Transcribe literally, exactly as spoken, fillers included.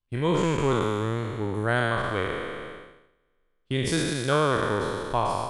He moved toward the room with rapid. He insisted no one was possible.